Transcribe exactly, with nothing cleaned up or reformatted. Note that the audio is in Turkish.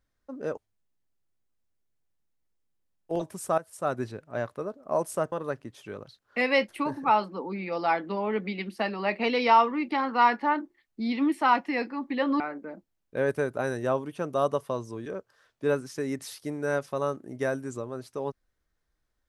E, altı saat sadece ayaktalar. altı saat ararak geçiriyorlar. Evet, çok fazla uyuyorlar doğru, bilimsel olarak. Hele yavruyken zaten yirmi saate yakın falan uyuyorlardı. Evet evet aynen. Yavruyken daha da fazla uyuyor. Biraz işte yetişkinliğe falan geldiği zaman işte